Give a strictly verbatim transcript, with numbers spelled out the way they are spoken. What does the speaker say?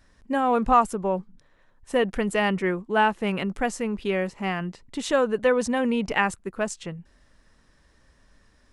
"No, impossible," said Prince Andrew, laughing and pressing Pierre's hand, to show that there was no need to ask the question.